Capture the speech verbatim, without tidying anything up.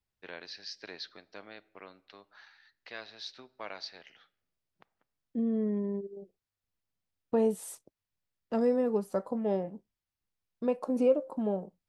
Liberar ese estrés. Cuéntame de pronto, ¿qué haces tú para hacerlo? Mm, pues a mí me gusta como, me considero como